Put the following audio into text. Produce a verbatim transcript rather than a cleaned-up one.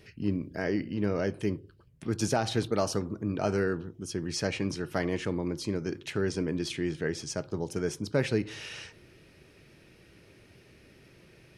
You, I, you know, I think with disasters, but also in other, let's say, recessions or financial moments, you know, the tourism industry is very susceptible to this, and especially